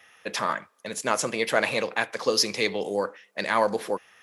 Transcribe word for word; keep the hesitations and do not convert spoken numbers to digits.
at a time. And it's not something you're trying to handle at the closing table or an hour before